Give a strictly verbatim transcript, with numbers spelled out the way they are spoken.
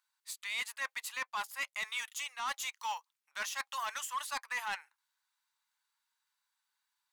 Stage ਦੇ ਪਿਛਲੇ ਪਾਸੇ ਇੰਨੀ ਉੱਚੀ ਨਾ ਚੀਕੋ, ਦਰਸ਼ਕ ਤੁਹਾਨੂੰ ਸੁਣ ਸਕਦੇ ਹਨ।